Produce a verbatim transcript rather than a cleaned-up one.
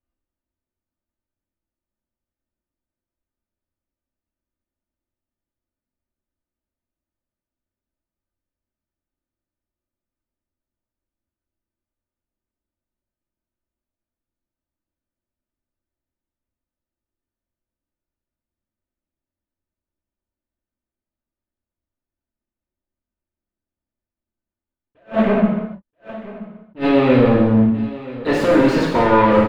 Eh, ¿esto lo dices por